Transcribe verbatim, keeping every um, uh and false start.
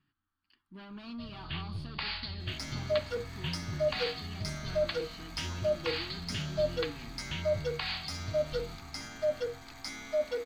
Romania also declared its total support for Afghan Croatia joining the European Union.